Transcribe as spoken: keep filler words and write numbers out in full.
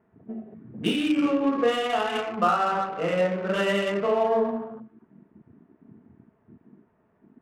Discute hainbat enredo